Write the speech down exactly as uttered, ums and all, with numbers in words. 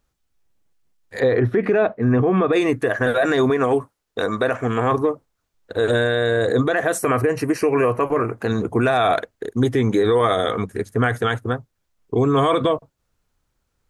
آه، الفكره ان هم باين الت- احنا بقالنا يومين اهو، يعني امبارح والنهارده. آه، امبارح اصلا ما كانش فيه شغل يعتبر، كان كلها ميتنج اللي هو اجتماع اجتماع اجتماع. والنهارده